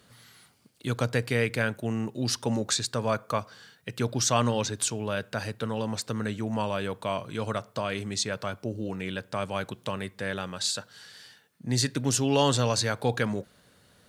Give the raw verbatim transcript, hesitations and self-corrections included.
joka tekee ikään kuin uskomuksista vaikka, että joku sanoo sit sulle, että heitä on olemassa tämmöinen Jumala, joka johdattaa ihmisiä tai puhuu niille tai vaikuttaa niiden elämässä. Niin sitten kun sulla on sellaisia kokemuksia,